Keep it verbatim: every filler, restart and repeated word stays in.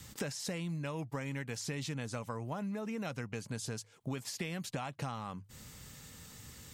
The same no-brainer decision as over one million other businesses with Stamps dot com.